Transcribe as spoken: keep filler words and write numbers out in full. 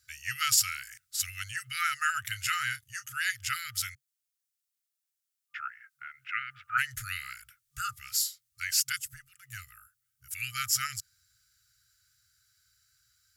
the U S A. So when you buy American Giant, you create jobs in and jobs bring pride. Purpose. They stitch people together. If all that sounds